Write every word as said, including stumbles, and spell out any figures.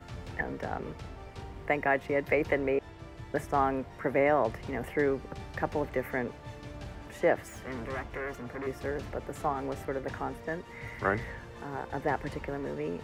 And um, thank God she had faith in me. The song prevailed, you know, through a couple of different shifts in directors and producers, but the song was sort of the constant right. uh, of that particular movie.